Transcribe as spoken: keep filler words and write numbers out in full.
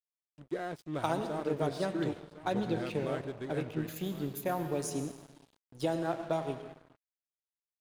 Anne devint bientôt amie de cœur avec une fille d'une ferme voisine, Diana Barry.